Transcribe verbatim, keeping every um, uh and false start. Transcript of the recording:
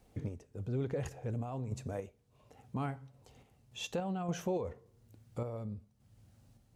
Niet. Dat bedoel ik echt helemaal niets mee. Maar stel nou eens voor, um,